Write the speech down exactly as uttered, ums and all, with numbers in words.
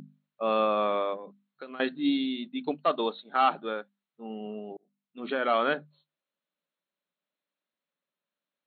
uh, canais de, de computador, assim, hardware, no, no geral, né?